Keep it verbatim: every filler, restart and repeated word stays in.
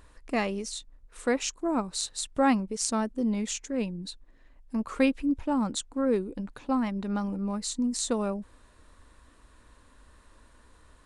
gaze, fresh grass sprang beside the new streams, and creeping plants grew and climbed among the moistening soil.